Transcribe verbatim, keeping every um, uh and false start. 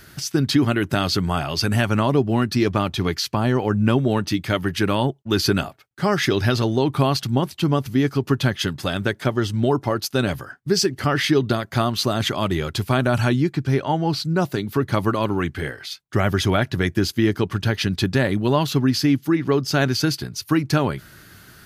Less than two hundred thousand miles and have an auto warranty about to expire or no warranty coverage at all? Listen up. CarShield has a low-cost month-to-month vehicle protection plan that covers more parts than ever. Visit carshield.com slash audio to find out how you could pay almost nothing for covered auto repairs. Drivers who activate this vehicle protection today will also receive free roadside assistance, free towing,